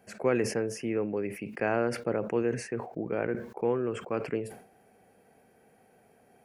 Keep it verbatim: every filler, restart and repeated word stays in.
las cuales han sido modificadas para poderse jugar con los cuatro instrumentos.